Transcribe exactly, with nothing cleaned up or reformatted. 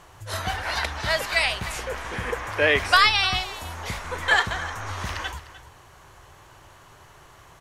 That was great. Thanks. Bye, Ames.